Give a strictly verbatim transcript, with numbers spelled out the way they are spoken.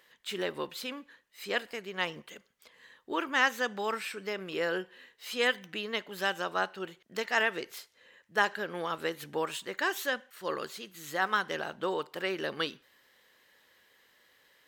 ci le vopsim fierte dinainte. Urmează borșul de miel, fiert bine cu zazavaturi de care aveți. Dacă nu aveți borș de casă, folosiți zeama de la două-trei lămâi.